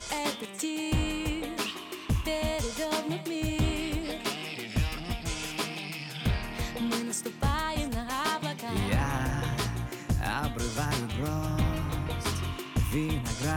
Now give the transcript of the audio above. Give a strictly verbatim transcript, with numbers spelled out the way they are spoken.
Это тир, передернут мир. Мы наступаем на облака. Я обрываю гроздь виноград.